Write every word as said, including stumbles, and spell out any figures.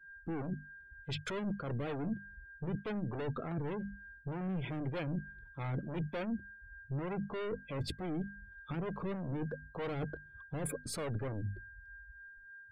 in Storm Carbine, ᱢᱤᱫᱴᱟᱝ ᱜᱞᱚᱠ ᱟᱨ ᱢᱤᱱᱤ ᱦᱮᱱᱰᱜᱟᱱ ᱟᱨ ᱢᱤᱫᱴᱟᱝ ᱱᱚᱨᱤᱠᱳ H P ᱟᱨᱮ ᱠᱷᱚᱱ ᱢᱤᱫ ᱠᱚᱨᱟᱛ ᱚᱯᱷ ᱥᱚᱴᱜᱟᱱ।